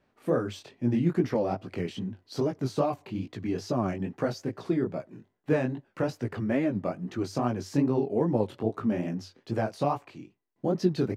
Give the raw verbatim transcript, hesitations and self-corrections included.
First, in the uControl application, select the soft key to be assigned and press the Clear button. Then, press the Command button to assign a single or multiple commands to that soft key. Once into the